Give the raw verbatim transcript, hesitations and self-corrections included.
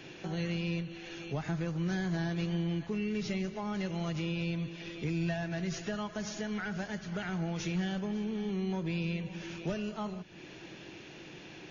وحفظناها من كل شيطان رجيم إلا من استرق السمع فأتبعه شهاب مبين والأرض